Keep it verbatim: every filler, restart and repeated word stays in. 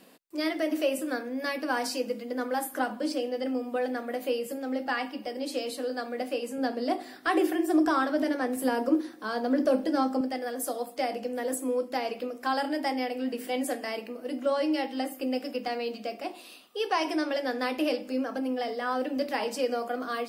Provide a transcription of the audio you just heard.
ഞാനിപ്പോ എന്റെ ഫേസ് നന്നായിട്ട് വാഷ് ചെയ്തിട്ടുണ്ട്. നമ്മൾ ആ സ്ക്രബ് ചെയ്യുന്നതിന് മുമ്പുള്ള നമ്മുടെ ഫേസും നമ്മൾ പാക്ക് ഇട്ടതിന് ശേഷമുള്ള നമ്മുടെ ഫേസും തമ്മിൽ ആ ഡിഫറൻസ് നമുക്ക് കാണുമ്പോൾ തന്നെ മനസ്സിലാകും. നമ്മൾ തൊട്ട് നോക്കുമ്പോൾ തന്നെ നല്ല സോഫ്റ്റ് ആയിരിക്കും, നല്ല സ്മൂത്ത് ആയിരിക്കും. കളറിന് തന്നെയാണെങ്കിൽ ഡിഫറൻസ് ഉണ്ടായിരിക്കും. ഒരു ഗ്ലോയിങ് ആയിട്ടുള്ള സ്കിന്നൊക്കെ കിട്ടാൻ വേണ്ടിയിട്ടൊക്കെ ഈ പാക്ക് നമ്മളെ നന്നായിട്ട് ഹെൽപ്പ് ചെയ്യും. അപ്പൊ നിങ്ങൾ എല്ലാവരും ഇത് ട്രൈ ചെയ്ത് നോക്കണം. ആഴ്ച